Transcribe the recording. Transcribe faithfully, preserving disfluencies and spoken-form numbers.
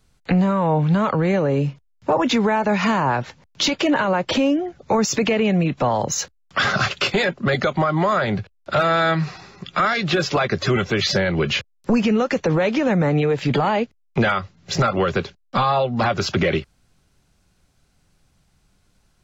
No, not really. What would you rather have? Chicken a la king or spaghetti and meatballs? I can't make up my mind. Um, I just like a tuna fish sandwich. We can look at the regular menu if you'd like. Nah, it's not worth it. I'll have the spaghetti.